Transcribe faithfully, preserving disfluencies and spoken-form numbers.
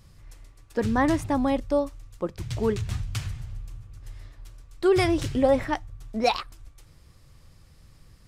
Tu hermano está muerto por tu culpa. Tú le de- lo dejas...